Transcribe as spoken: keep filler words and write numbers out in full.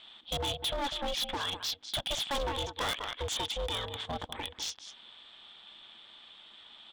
He made two or three strides, took his friend on his back, and set him down before the prince.